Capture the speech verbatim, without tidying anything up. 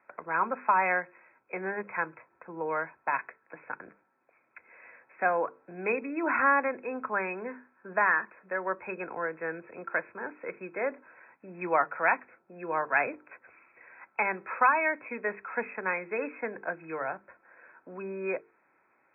around the fire in an attempt to lure back the sun. So maybe you had an inkling that there were pagan origins in Christmas. If you did, you are correct. You are right. And prior to this Christianization of Europe, we